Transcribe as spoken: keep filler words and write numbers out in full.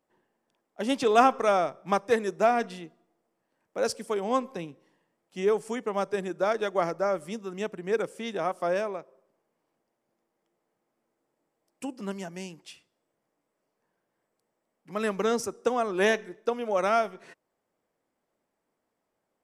A gente lá para a maternidade, parece que foi ontem que eu fui para a maternidade aguardar a vinda da minha primeira filha, a Rafaela. Tudo na minha mente. Uma lembrança tão alegre, tão memorável.